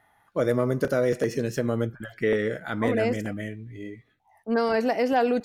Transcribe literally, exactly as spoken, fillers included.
¿O de momento todavía estáis en ese momento en el que amén, Hombre, amén, es... amén? Y... No, es la, es la lucha